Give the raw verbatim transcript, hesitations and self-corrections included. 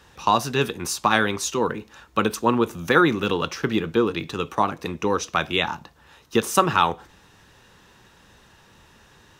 Positive, inspiring story, but it's one with very little attributability to the product endorsed by the ad. Yet somehow,